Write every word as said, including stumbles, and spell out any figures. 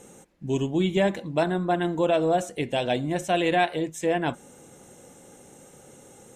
Burbuilak banan-banan gora doaz eta gainazalera heltzean apurtu.